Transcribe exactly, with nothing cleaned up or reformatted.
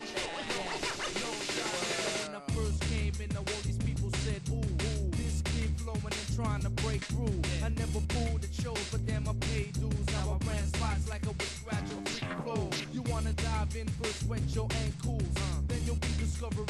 When I first came in, all these people said, ooh, ooh, this kid flowing and trying to break through. I never pulled at shows, but damn, I paid dues. Now I ran spots like I was scratch or free flow. You wanna dive in first, wet your ankles, then you'll be discovering